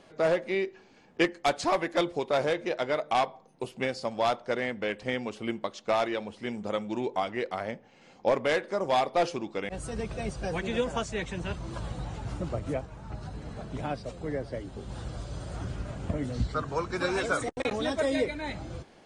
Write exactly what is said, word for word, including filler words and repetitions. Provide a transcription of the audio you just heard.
लगता है कि एक अच्छा विकल्प होता है कि अगर आप उसमें संवाद करें, बैठें, मुस्लिम पक्षकार या मुस्लिम धर्मगुरु आगे आएं और बैठकर वार्ता शुरू करें। कैसे देखते हैं इस फैसले? What is your first reaction sir? भैया यहाँ सबको जैसा ही हो सर, बोल के जाइए सर, होना चाहिए।